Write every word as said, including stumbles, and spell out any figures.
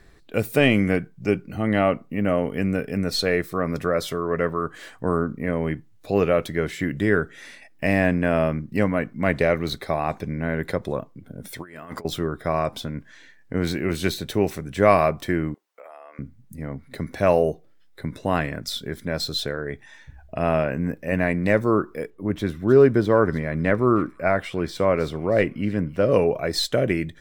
a thing that, that hung out, you know, in the in the safe or on the dresser or whatever, or, you know, we pull it out to go shoot deer. And, um, you know, my, my dad was a cop, and I had a couple of, three uncles who were cops, and it was, it was just a tool for the job to, um, you know, compel compliance if necessary. Uh, and, and I never, which is really bizarre to me, I never actually saw it as a right, even though I studied